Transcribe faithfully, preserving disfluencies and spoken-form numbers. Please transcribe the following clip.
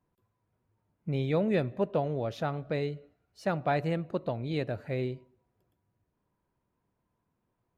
你永远不懂我伤悲，像白天不懂夜的黑。